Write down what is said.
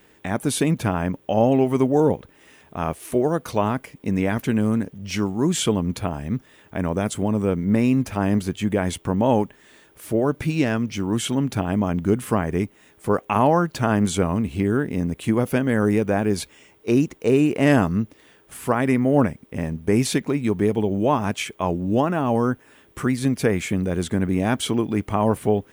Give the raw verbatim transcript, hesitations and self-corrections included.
at the same time all over the world. Uh, four o'clock in the afternoon, Jerusalem time. I know that's one of the main times that you guys promote. four p.m. Jerusalem time on Good Friday. For our time zone here in the Q F M area, that is eight a.m. Friday morning. And basically, you'll be able to watch a one-hour presentation that is going to be absolutely powerful